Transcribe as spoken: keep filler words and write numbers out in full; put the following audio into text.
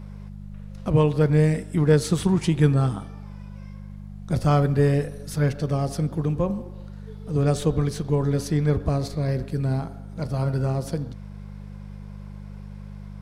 അപ്പോൾ തന്നെ ഇവിടെ ശുശ്രൂഷിക്കുന്ന കർത്താവിൻ്റെ ശ്രേഷ്ഠദാസൻ കുടുംബം, അതുപോലെ അസോബിളിസ് ഗോഡിലെ സീനിയർ പാസ്റ്ററായിരിക്കുന്ന കർത്താവിൻ്റെ ദാസൻ